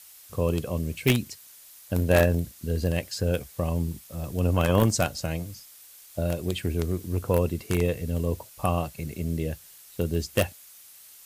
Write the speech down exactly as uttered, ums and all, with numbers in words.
recorded on retreat, and then there's an excerpt from uh, one of my own satsangs, uh, which was re- recorded here in a local park in India. So there's definitely